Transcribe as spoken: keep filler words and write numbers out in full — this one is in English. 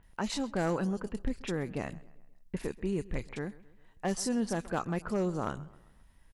I shall go and look at the picture again, if it be a picture, as soon as I've got my clothes on.